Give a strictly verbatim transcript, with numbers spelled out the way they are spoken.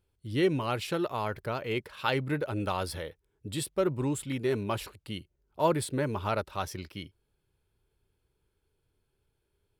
یہ martial art کا ایک ہائبرڈ انداز ہے جس پر بروس لی نے مشق کی اور اس میں مہارت حاصل کی۔